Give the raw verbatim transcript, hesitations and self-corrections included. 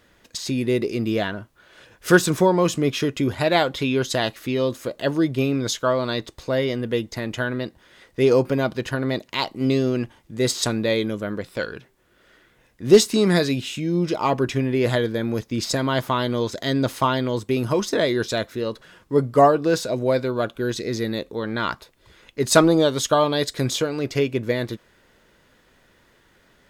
seeded Indiana. First and foremost, make sure to head out to your Sack Field for every game the Scarlet Knights play in the Big Ten tournament. They open up the tournament at noon this Sunday, November third. This team has a huge opportunity ahead of them with the semifinals and the finals being hosted at your Sack Field, regardless of whether Rutgers is in it or not. It's something that the Scarlet Knights can certainly take advantage of.